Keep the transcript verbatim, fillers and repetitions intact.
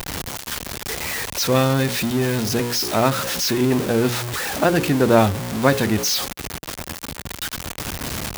zwei, vier, sechs, acht, zehn, elf. Alle Kinder da. Weiter geht's.